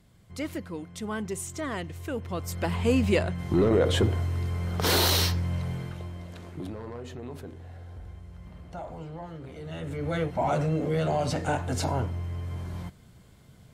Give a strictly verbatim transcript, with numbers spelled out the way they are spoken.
Difficult to understand Philpott's behavior. No reaction. There's no emotion or nothing. That was wrong in every way, but I didn't realise it at the time.